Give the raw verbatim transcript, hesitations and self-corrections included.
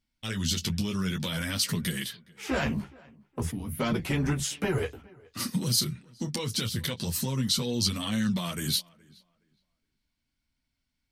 He was just obliterated by an astral gate. Shame. I thought we found a kindred spirit. Listen, we're both just a couple of floating souls in iron bodies.